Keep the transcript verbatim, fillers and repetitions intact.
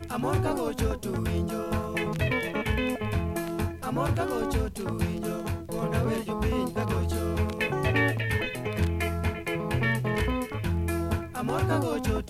Amor ka gocho tu winjo, amor ka gocho tu winjo, mondo wejo piny ka gocho. Amor ka gocho